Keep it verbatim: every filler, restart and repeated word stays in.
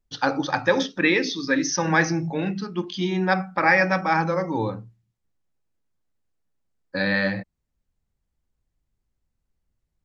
até os preços ali são mais em conta do que na praia da Barra da Lagoa. É,